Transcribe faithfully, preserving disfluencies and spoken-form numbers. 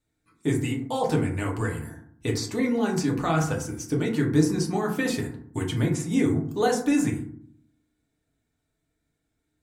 is the ultimate no-brainer. It streamlines your processes to make your business more efficient, which makes you less busy.